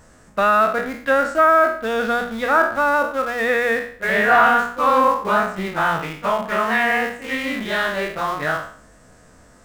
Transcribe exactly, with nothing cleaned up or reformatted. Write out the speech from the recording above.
Ta petite sotte, je t'y rattraperai. Hélas, pourquoi si Marie, ton cœur est si bien étendu?